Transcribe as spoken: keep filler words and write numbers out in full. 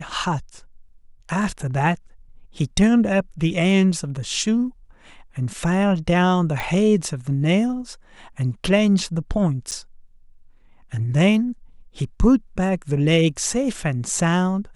hut. After that, he turned up the ends of the shoe and filed down the heads of the nails and clenched the points. And then he put back the leg safe and sound